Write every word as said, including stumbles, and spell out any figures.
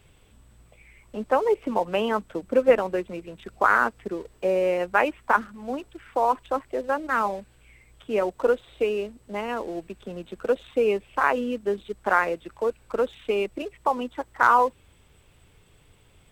Então, nesse momento, para o verão dois mil e vinte e quatro, é, vai estar muito forte o artesanal, que é o crochê, né, o biquíni de crochê, saídas de praia de crochê, principalmente a calça